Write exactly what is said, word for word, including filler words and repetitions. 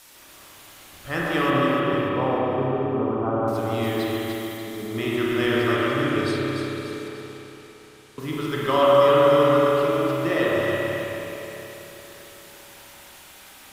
Pantheon has been evolved over thousands of years with major players like Anubis. Well, he was the god of the unknown and the king of the dead.